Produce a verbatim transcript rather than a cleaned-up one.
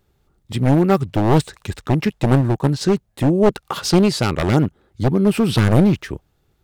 زِ میون اکھ دوست کِتھٕ کٔنۍ چُھ تِمن لوٗکن سۭتۍ تیوٗت آسانی سان رلان یمن نہٕ سُہ زانانٕے چُھ ۔